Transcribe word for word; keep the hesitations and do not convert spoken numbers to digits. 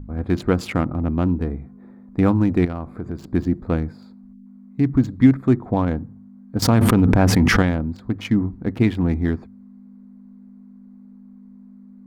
at his restaurant on a Monday, the only day off for this busy place. It was beautifully quiet, aside from the passing trams, which you occasionally hear.